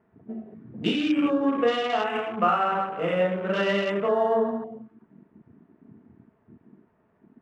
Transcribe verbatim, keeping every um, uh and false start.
Digute hainbat enredo